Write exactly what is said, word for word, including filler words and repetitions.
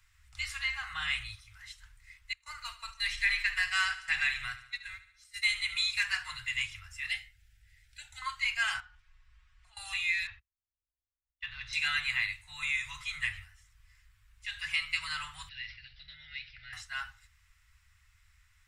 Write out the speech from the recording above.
でそれが前に行きました。で今度こっちの光り方が下がります。必然で右肩が今度出てきますよね。とこの手がこういうちょっと内側に入るこういう動きになります。ちょっとへんてこなロボットですけどこのまま行きました。